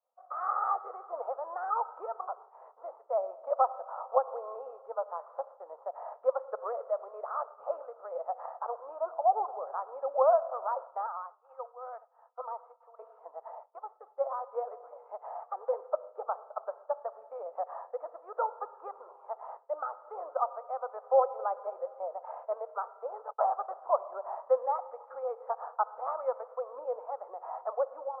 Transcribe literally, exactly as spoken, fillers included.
Ah, that is in heaven now, give us this day. Give us what we need. Give us our sustenance. Give us the bread that we need, our daily bread. I don't need an old word. I need a word for right now. I need a word for my situation. Give us this day our daily bread. And then forgive us of the stuff that we did. Because if you don't forgive me, then my sins are forever before you, like David said. And if my sins are forever before you, then that creates a barrier between me and heaven. And what you want